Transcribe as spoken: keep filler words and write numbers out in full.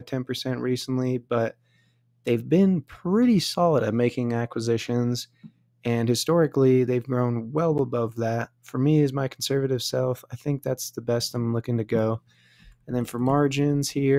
ten percent recently, but they've been pretty solid at making acquisitions, and historically they've grown well above that. For me, as my conservative self, I think that's the best I'm looking to go. And then for margins here,